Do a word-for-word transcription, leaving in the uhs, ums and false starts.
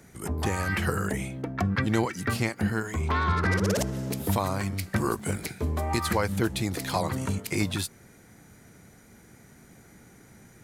The damned hurry. You know what you can't hurry? Fine bourbon. It's why thirteenth Colony ages